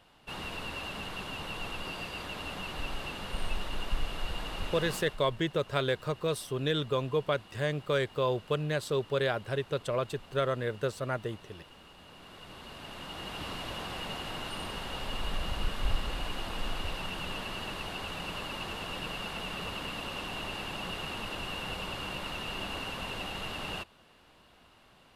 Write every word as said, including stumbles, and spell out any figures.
ପରେ ସେ କବି ତଥା ଲେଖକ ସୁନୀଲ ଗଙ୍ଗୋପାଧ୍ୟାୟଙ୍କ ଏକ ଉପନ୍ୟାସ ଉପରେ ଆଧାରିତ ଚଳଚ୍ଚିତ୍ରର ନିର୍ଦ୍ଦେଶନା ଦେଇଥିଲେ ।